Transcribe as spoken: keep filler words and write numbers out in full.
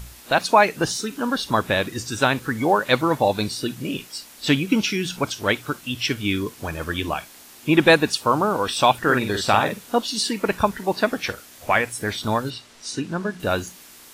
That's why the Sleep Number Smart Bed is designed for your ever-evolving sleep needs, so you can choose what's right for each of you whenever you like. Need a bed that's firmer or softer on either side? Helps you sleep at a comfortable temperature, quiets their snores? Sleep Number does